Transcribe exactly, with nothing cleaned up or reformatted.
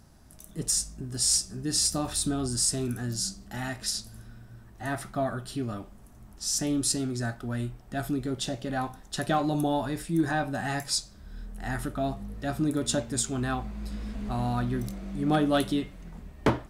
it's this this stuff smells the same as Axe, Africa, or Kilo. Same, same exact way. Definitely go check it out. Check out Lamar if you have the Axe, Africa. Definitely go check this one out. Uh, you you might like it.